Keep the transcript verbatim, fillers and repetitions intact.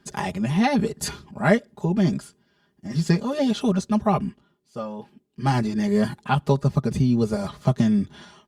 So I can have it, right? Cool beans. And she said, oh yeah, sure, that's no problem. So mind you, nigga, I thought the fucking tea was a fucking